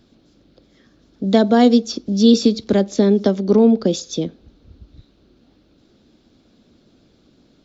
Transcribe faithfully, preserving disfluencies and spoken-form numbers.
Добавить десять процентов громкости